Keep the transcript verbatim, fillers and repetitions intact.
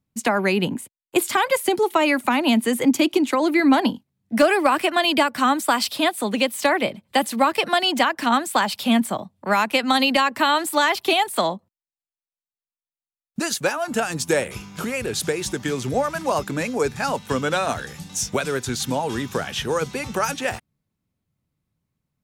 star ratings. It's time to simplify your finances and take control of your money. Go to rocketmoney.com slash cancel to get started. That's rocketmoney.com slash cancel. rocketmoney.com slash cancel. This Valentine's Day, create a space that feels warm and welcoming with help from Menards. Whether it's a small refresh or a big project.